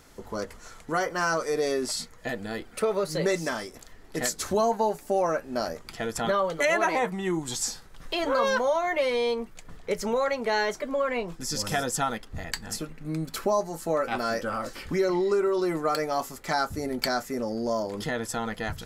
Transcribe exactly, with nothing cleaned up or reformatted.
real quick. Right now it is at night. twelve oh six. Midnight. It's twelve oh four at night. Catatonic. No, in the and morning. And I have mused. In the morning. It's morning, guys. Good morning. This is morning. Catatonic at night. So twelve oh four at after night. Dark. We are literally running off of caffeine and caffeine alone. Catatonic after